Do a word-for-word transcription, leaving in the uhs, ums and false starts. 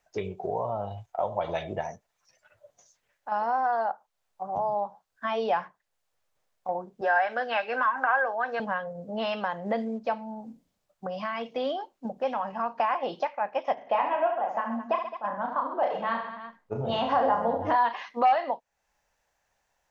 chuyện của ở ngoài làng Vĩ Đại. Ờ, ồ, hay vậy. Ồ, giờ em mới nghe cái món đó luôn á, nhưng mà nghe mà ninh trong mười hai tiếng một cái nồi kho cá thì chắc là cái thịt cá nó rất là săn chắc và nó thấm vị ha. Đúng rồi. Nghe thôi là muốn ha, với một